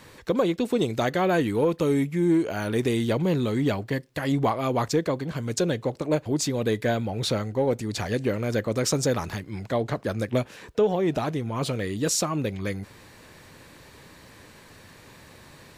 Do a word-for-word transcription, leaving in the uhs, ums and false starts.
咁啊，亦都歡迎大家咧，如果對於誒、呃、你哋有咩旅遊嘅計劃啊，或者究竟係咪真係覺得咧，好似我哋嘅網上嗰個調查一樣咧，就覺得新西蘭係唔夠吸引力啦，都可以打電話上嚟一三零零。